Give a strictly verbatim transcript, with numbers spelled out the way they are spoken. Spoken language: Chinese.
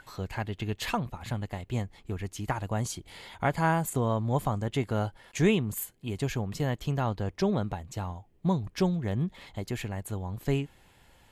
和他的这个唱法上的改变有着极大的关系。而他所模仿的这个 Dreams， 也就是我们现在听到的中文版叫梦中人，也就是来自王菲。